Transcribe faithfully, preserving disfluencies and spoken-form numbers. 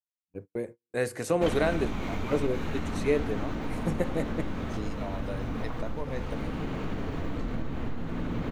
Eh, pue es que somos grandes, por eso he dicho siete, ¿no? Sí, no, está está correctamente.